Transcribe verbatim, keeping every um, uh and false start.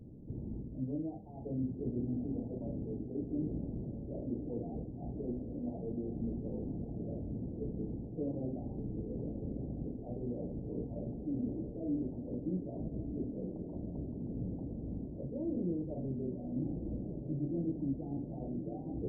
And when that happens, it reduces a whole bunch of radiation that we put out after and that radiation is going to the thermal bound area. Otherwise, for our students to study this in detail, it's very difficult. A billion years after the Big Bang, we begin to see giant cloudy gas.